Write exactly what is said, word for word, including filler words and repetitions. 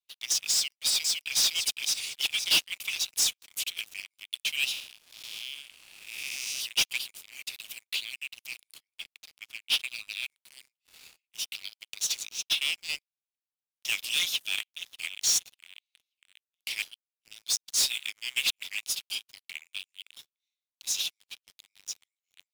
Das ist so ein bisschen so das, was ist. Ich bin gespannt, wie das in Zukunft werden wird. Natürlich entsprechend weiter, die werden kleiner, die werden kompakter, wir werden schneller laden können. Ich glaube, dass dieses Thema der Reichweite ist. Ich möchte keinste Propaganda machen, dass ich mit Propaganda sagen würde.